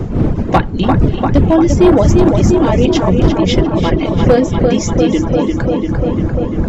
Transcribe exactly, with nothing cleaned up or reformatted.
Partly, the policy was to discourage competition, but at first this didn't work.